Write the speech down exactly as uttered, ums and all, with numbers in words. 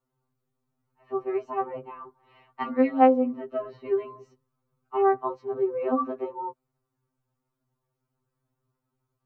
I feel very sad right now. And realizing that those feelings are ultimately real, that they will